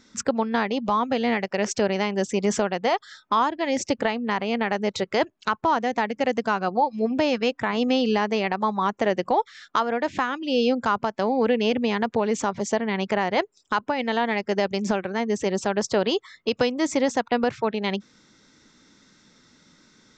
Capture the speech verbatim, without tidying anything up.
இதுக்கு முன்னாடி பாம்பேல நடக்கிற ஸ்டோரி தான் இந்த சீரிஸோடது. ஆர்கனைஸ்டு கிரைம் நிறைய நடந்துட்டு இருக்கு. அப்போ அதை தடுக்கிறதுக்காகவும் மும்பையவே கிரைமே இல்லாத இடமா மாத்துறதுக்கும் அவரோட ஃபேமிலியையும் காப்பாற்றவும் ஒரு நேர்மையான போலீஸ் ஆஃபீஸர் நினைக்கிறாரு. அப்போ என்னெல்லாம் நடக்குது அப்படின்னு சொல்றது தான் இந்த சீரிஸோட ஸ்டோரி. இப்போ இந்த சீரிஸ் செப்டம்பர் பதினான்கு அன்னைக்கு